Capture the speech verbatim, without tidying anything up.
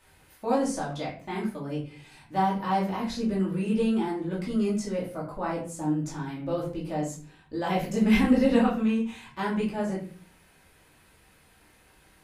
for the subject, thankfully, that I've actually been reading and looking into it for quite some time, both because life demanded it of me and because it